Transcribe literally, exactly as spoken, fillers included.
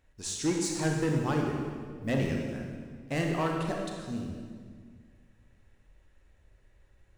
The streets have been widened, many of them, and are kept clean.